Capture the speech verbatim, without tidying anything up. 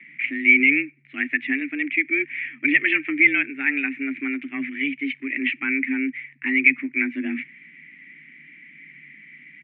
Cleaning, so heißt der Channel von dem Typen. Und ich habe mir schon von vielen Leuten sagen lassen, dass man darauf richtig gut entspannen kann. Einige gucken das sogar